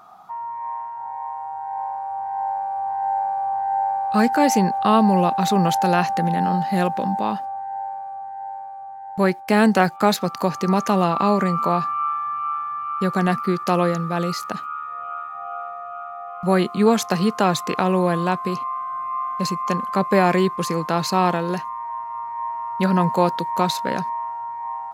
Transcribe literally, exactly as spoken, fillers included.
Aikaisin aamulla asunnosta lähteminen on helpompaa. Voi kääntää kasvot kohti matalaa aurinkoa, joka näkyy talojen välistä. Voi juosta hitaasti alueen läpi ja sitten kapeaa riippusiltaa saarelle, johon on koottu kasveja.